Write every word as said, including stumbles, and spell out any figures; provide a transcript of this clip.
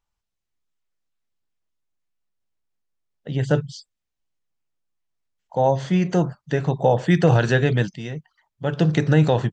ये सब कॉफी तो देखो, कॉफी तो हर जगह मिलती है, बट तुम कितना ही कॉफी